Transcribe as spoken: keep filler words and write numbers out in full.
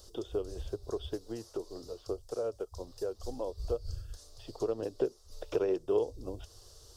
Se avesse proseguito con la sua strada con Tiago Motta, sicuramente credo non